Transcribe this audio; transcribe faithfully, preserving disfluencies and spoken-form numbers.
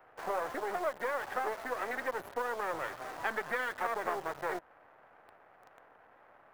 Give me a Derek Cox. I'm going to get a spoiler alert. And the Derek Cox.